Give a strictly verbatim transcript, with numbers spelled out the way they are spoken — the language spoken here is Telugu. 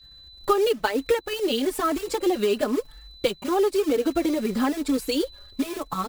కొన్ని బైక్లపై నేను సాధించగల వేగం, టెక్నాలజీ మెరుగుపడిన విధానం చూసి నేను